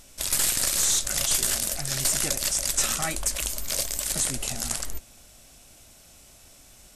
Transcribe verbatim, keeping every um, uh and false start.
Squash it in, and we need to get it as tight as we can.